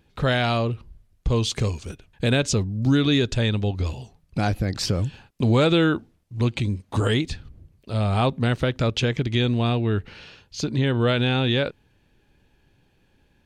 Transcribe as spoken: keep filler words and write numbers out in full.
crowd post-COVID. And that's a really attainable goal. I think so. The weather looking great. Uh, I'll, matter of fact, I'll check it again while we're sitting here right now. Yeah.